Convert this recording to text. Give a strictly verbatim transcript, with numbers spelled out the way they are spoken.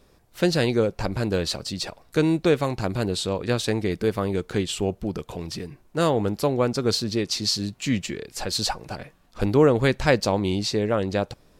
分享一个谈判的小技巧，跟对方谈判的时候要先给对方一个可以说不的空间。那我们纵观这个世界，其实拒绝才是常态，很多人会太着迷一些让人家